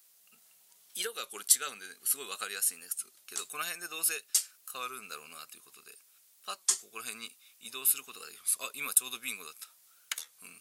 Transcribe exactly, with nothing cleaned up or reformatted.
色がこれ違うんですごい分かりやすいんですけど、この辺でどうせ変わるんだろうなということでパッとここら辺に移動することができます。あ、今ちょうどビンゴだった。うん、